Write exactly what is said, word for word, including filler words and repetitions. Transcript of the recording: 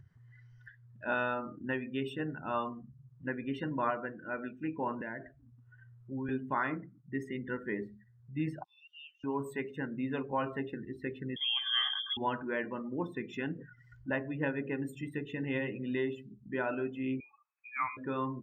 uh, navigation um, navigation bar. When I will click on that, we will find this interface. These are your section. These are called section. This section is want to add one more section, like we have a chemistry section here, English, biology,